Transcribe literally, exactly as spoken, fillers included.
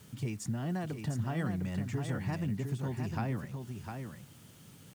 Kate's nine out of ten hiring managers are having difficulty hiring.